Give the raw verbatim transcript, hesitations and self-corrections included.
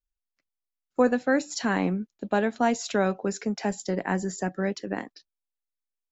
For the first time, the butterfly stroke was contested as a separate event.